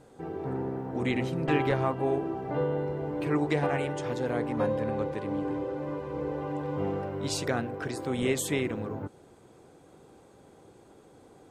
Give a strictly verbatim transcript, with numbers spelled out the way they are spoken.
우리를 힘들게 하고 결국에 하나님 좌절하게 만드는 것들입니다. 이 시간 그리스도 예수의 이름으로